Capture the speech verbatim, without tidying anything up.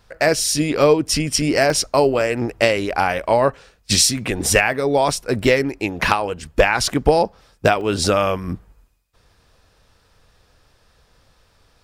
S C O T T S O N A I R. Did you see Gonzaga lost again in college basketball? That was... um.